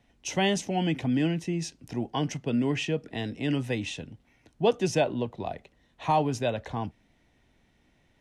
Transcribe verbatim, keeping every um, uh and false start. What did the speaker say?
Transforming communities through entrepreneurship and innovation. What does that look like? How is that accomplished?